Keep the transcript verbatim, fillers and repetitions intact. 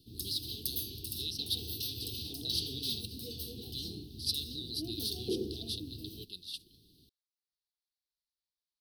Cycles the exposure reduction in the wood industry.